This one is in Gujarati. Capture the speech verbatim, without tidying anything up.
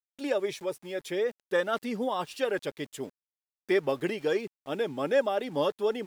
કેટલી અવિશ્વસનીય છે, તેનાથી હું આશ્ચર્યચકિત છું. તે બગડી ગઈ અને મને મારી મહત્ત્વની